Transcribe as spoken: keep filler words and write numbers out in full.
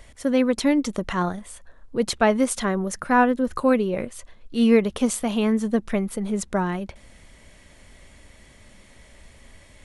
So they returned to the palace, which by this time was crowded with courtiers, eager to kiss the hands of the prince and his bride.